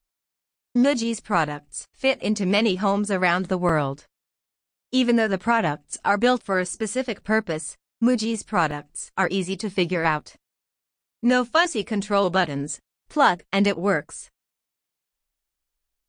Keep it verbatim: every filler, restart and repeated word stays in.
Muji's products fit into many homes around the world. Even though the products are built for a specific purpose, Muji's products are easy to figure out. No fussy control buttons, plug and it works.